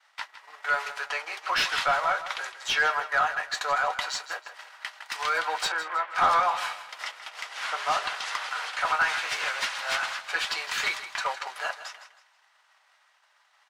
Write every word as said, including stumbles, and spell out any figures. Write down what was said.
drove with the dinghy, pushed the bow out. The German guy next door helped us a bit. We were able to uh, power off the mud and come and anchor here in uh, fifteen feet total depth.